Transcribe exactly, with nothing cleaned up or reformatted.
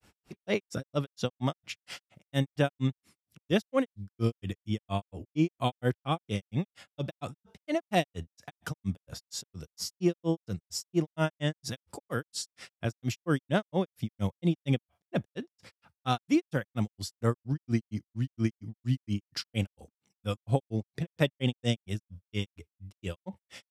place. I love it so much. And um, this one is good, y'all. We are talking about the pinnipeds at Columbus. So the seals and the sea lions. And of course, as I'm sure you know, if you know anything about pinnipeds, uh, these are animals that are really, really, really trainable. The whole pinniped training thing is a big deal.